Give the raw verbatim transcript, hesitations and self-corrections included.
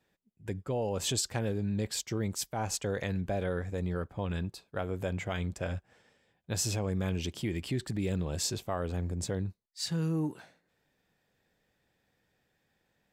the goal. It's just kind of to mix drinks faster and better than your opponent, rather than trying to necessarily manage a queue. The queues could be endless as far as I'm concerned. So